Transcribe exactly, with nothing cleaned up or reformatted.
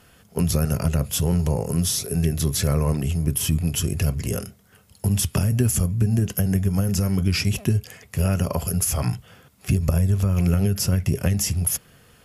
und seine Adaption bei uns in den sozialräumlichen Bezügen zu etablieren. Uns beide verbindet eine gemeinsame Geschichte, gerade auch in F A M. Wir beide waren lange Zeit die einzigen